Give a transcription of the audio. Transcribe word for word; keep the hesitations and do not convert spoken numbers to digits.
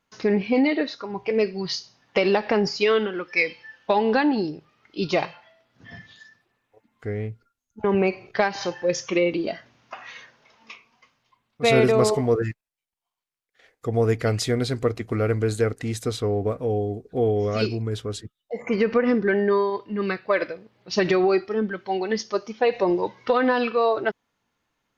que un género, es como que me guste la canción o lo que pongan y, y ya. Ok. No me caso, pues creería. O sea, eres más Pero como de, como de canciones en particular en vez de artistas o, ba- o, o sí, álbumes o así. es que yo, por ejemplo, no, no me acuerdo. O sea, yo voy, por ejemplo, pongo en Spotify, pongo, pon algo, no